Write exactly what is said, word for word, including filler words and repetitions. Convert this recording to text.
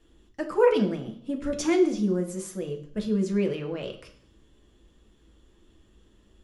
Accordingly, he pretended he was asleep, but he was really awake.